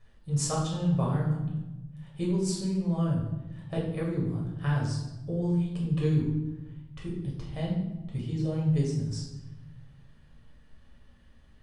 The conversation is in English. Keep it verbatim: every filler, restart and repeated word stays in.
In such an environment, he will soon learn that everyone has all he can do to attend to his own business